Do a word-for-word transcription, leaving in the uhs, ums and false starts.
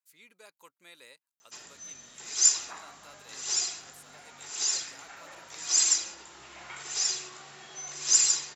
Feedback ಕೊಟ್ಮೇಲೆ ಅದ್ರ ಬಗ್ಗೆ ನೀವೇ ಅಂತಾದ್ರೆ ಸಲಹೆ ಬೇಕು.